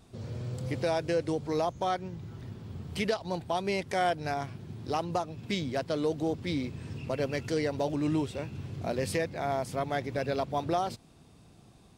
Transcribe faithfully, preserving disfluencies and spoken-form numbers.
Kita ada dua puluh lapan tidak mempamerkan uh, lambang P atau logo P pada mereka yang baru lulus. Uh. Uh, lesen uh, seramai kita ada lapan belas.